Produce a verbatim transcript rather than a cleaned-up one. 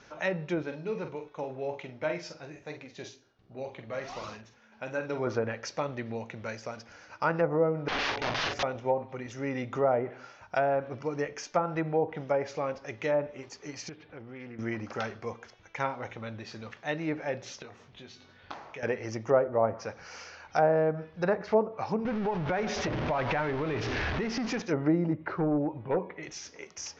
Ed does another book called Walking Bass. I think it's just Walking Basslines. And then there was an expanding Walking Basslines. I never owned the Walking Basslines one, but it's really great. Um, but the expanding Walking Basslines, again, it's it's just a really, really great book. I can't recommend this enough. Any of Ed's stuff, just get it. He's a great writer. Um, the next one, one hundred and one Bass Tips by Gary Willis. This is just a really cool book. It's it's